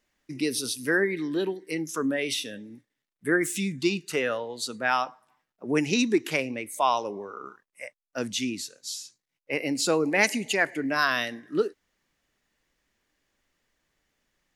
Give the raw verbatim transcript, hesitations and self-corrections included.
gives us very little information, very few details about when he became a follower of Jesus. And so in Matthew chapter nine, look,